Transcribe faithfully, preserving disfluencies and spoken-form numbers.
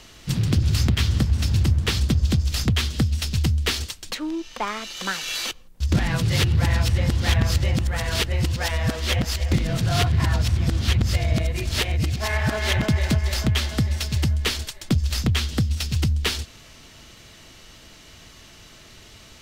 Too bad mice. Round and round and round and round and round, yes, feel the house music steady, steady pounding.